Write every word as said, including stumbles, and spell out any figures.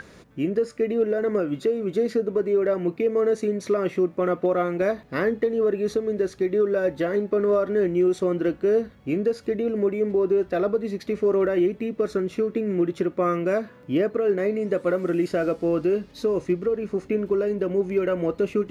இந்த ஸ்கெடியூல்ல நம்ம விஜய் விஜய் சேதுபதியோட முக்கியமான சீன்ஸ்லாம் ஷூட் பண்ண போறாங்க. ஆண்டனி வர்கீஸும் இந்த ஸ்கெடியூல்ல ஜாயின் பண்ணுவார்னு நியூஸ் வந்திருக்கு. இந்த ஸ்கெடியூல் முடியும் போது தளபதி சிக்ஸ்டி ஃபோரோட eighty percent shooting முடிச்சிருப்பாங்க. April nine இந்த படம் ரிலீஸ் ஆக போகுது. ஸோ பிப்ரவரி பிப்டீன் குள்ள இந்த மூவியோட மொத்த ஷூட்டிங்